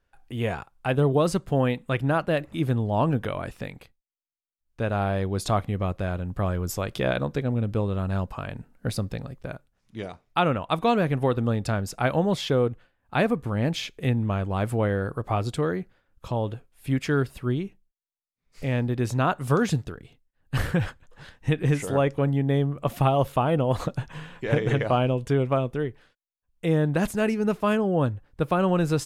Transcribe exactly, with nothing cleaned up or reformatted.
Yeah, I, there was a point, like not that even long ago, I think, that I was talking to you about that and probably was like, yeah, I don't think I'm going to build it on Alpine or something like that. Yeah. I don't know. I've gone back and forth a million times. I almost showed, I have a branch in my Livewire repository called Future three, and it is not version three. It is sure. like when you name a file final, yeah, yeah, and yeah. final two and final three. And that's not even the final one. The final one is a